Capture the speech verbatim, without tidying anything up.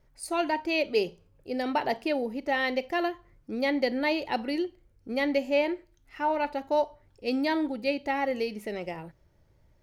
soldateɓe ina mbaɗa kewu hitande kala nyande nayi avril nyande hen hawrata ko e ñalngu jeytare leydi Sénégal